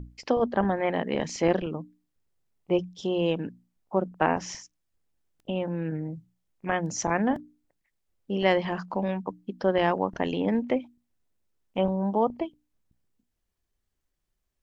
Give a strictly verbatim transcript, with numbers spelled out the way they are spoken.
visto otra manera de hacerlo, de que cortas em, manzana y la dejas con un poquito de agua caliente en un bote